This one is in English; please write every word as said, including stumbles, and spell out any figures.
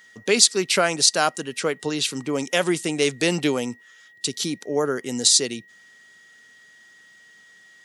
basically trying to stop the Detroit police from doing everything they've been doing to keep order in the city.